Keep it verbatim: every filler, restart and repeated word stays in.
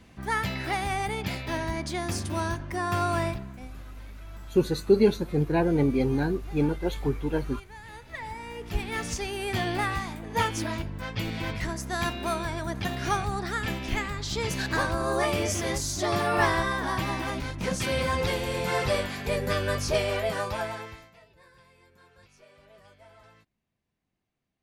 Sus estudios se centraron en Vietnam y en otras culturas del